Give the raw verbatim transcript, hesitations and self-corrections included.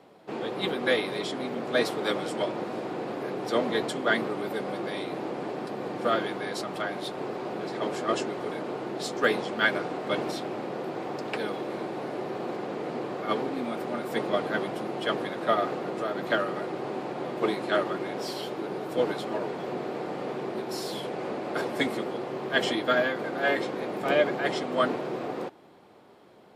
But even they, they should be in place for them as well. And don't get too angry with them when they drive in there sometimes. How, how should we put it? A strange manner. But, you know, I wouldn't even want to think about having to jump in a car and drive a caravan. Or putting a caravan in. It's, the thought is horrible. It's unthinkable. Actually, if I have, if I actually, if I have actually one